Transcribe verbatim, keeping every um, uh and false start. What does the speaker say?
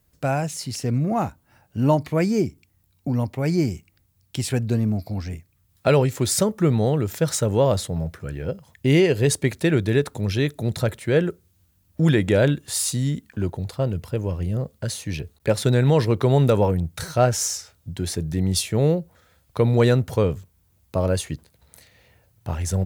pas si c'est moi, l'employé ou l'employé, qui souhaite donner mon congé. Alors il faut simplement le faire savoir à son employeur et respecter le délai de congé contractuel ou légal si le contrat ne prévoit rien à ce sujet. Personnellement, je recommande d'avoir une trace de cette démission comme moyen de preuve par la suite. Par exemple,